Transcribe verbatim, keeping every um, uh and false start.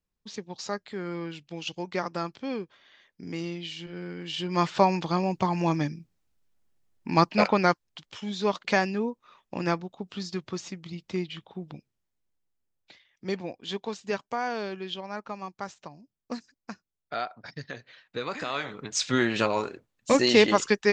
C'est pour ça que je- bon, je regarde un peu, mais je, je m'informe vraiment par moi-même. Maintenant qu'on a plusieurs canaux, on a beaucoup plus de possibilités, du coup, bon. Mais bon, je considère pas euh, le journal comme un passe-temps. Ah, ben moi quand même, un petit peu, genre, tu sais, Ok, parce j'ai... que tu